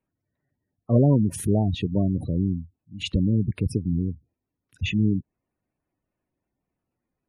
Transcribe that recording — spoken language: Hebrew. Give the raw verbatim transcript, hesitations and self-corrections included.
העולם המופלא שבו אנו חיים משתנה בקצב מהיר. השינויים